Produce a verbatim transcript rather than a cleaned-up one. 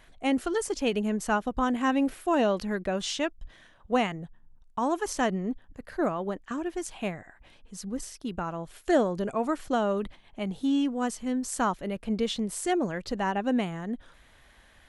and felicitating himself upon having foiled her ghost ship, when, all of a sudden, the curl went out of his hair, his whiskey bottle filled and overflowed, and he was himself in a condition similar to that of a man